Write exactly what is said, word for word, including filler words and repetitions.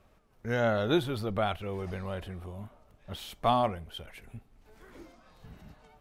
Yeah, this is the battle we've been waiting for. A sparring session.